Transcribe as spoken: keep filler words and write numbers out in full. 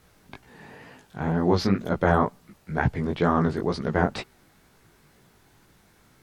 Uh, it wasn't about mapping the jhanas, it wasn't about